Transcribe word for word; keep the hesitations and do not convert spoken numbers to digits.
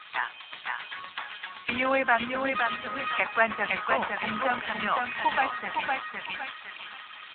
비오의 밤, 비오의 밤 속을 객관적, 객관적, 감정, 감정, 포괄적, 포괄적.